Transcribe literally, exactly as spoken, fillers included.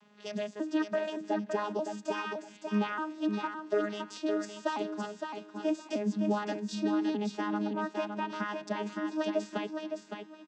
Give us a difference of double steps. Now you now burning two cycles. This is one of two units out on the market that have dice.